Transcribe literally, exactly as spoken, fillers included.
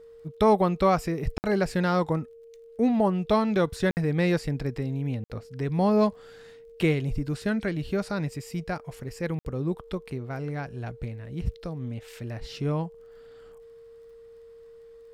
todo cuanto hace está relacionado con un montón de opciones de medios y entretenimientos, de modo que la institución religiosa necesita ofrecer un producto que valga la pena. Y esto me flasheó